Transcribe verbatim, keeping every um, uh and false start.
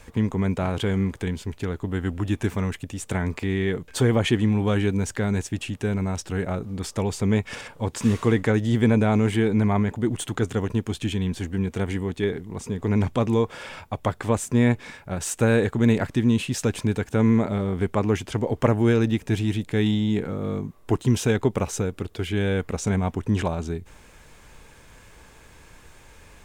Takovým komentářem, kterým jsem chtěl jakoby vybudit ty fanoušky té stránky. Co je vaše výmluva, že dneska necvičíte na nástroji? A dostalo se mi od několika lidí vynadáno, že nemám jakoby úctu ke zdravotně postiženým, což by mě teda v životě vlastně jako nenapadlo. A pak vlastně z té jakoby nejaktivnější slečny, tak tam vypadlo, že třeba opravuje lidi, kteří říkají potím se jako prase, protože prase nemá potní žlázy.